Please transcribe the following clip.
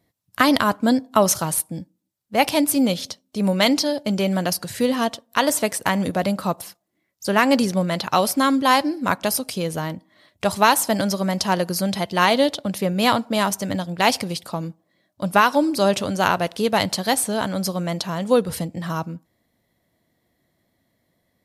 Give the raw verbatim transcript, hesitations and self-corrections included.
Einatmen, ausrasten. Wer kennt sie nicht? Die Momente, in denen man das Gefühl hat, alles wächst einem über den Kopf. Solange diese Momente Ausnahmen bleiben, mag das okay sein. Doch was, wenn unsere mentale Gesundheit leidet und wir mehr und mehr aus dem inneren Gleichgewicht kommen? Und warum sollte unser Arbeitgeber Interesse an unserem mentalen Wohlbefinden haben?